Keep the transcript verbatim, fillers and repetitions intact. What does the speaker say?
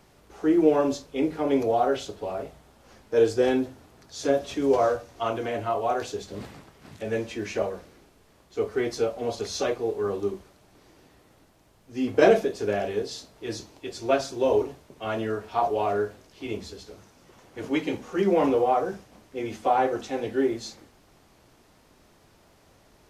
pre-warms incoming water supply that is then sent to our on-demand hot water system and then to your shower. So it creates a, almost a cycle or a loop. The benefit to that is, is it's less load on your hot water heating system. If we can pre-warm the water, maybe five or ten degrees,